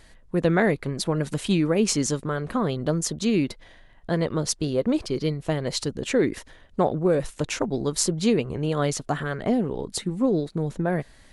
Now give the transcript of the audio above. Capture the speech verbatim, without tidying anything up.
with Americans one of the few races of mankind unsubdued, and it must be admitted, in fairness to the truth, not worth the trouble of subduing in the eyes of the Han Airlords who ruled North America.